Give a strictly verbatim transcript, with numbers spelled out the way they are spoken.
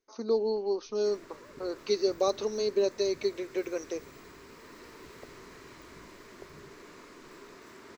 काफी लोग उसमें बाथरूम में ही रहते हैं एक एक डेढ़ डेढ़ घंटे।